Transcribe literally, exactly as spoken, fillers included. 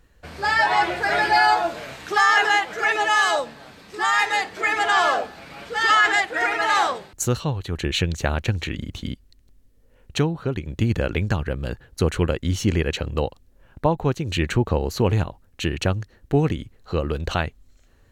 Climate criminal! Climate criminal! Climate criminal! Climate criminal! 此后就只剩下政治议题。州和领地的领导人们做出了一系列的承诺，包括禁止出口塑料、纸张、玻璃和轮胎。